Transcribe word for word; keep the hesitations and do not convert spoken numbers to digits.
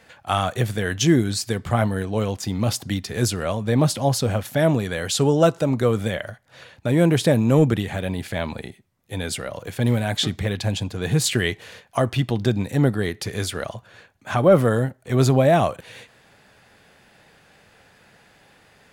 Uh, if they're Jews, their primary loyalty must be to Israel. They must also have family there, so we'll let them go there. Now, you understand nobody had any family in Israel. If anyone actually paid attention to the history, our people didn't immigrate to Israel. However, it was a way out.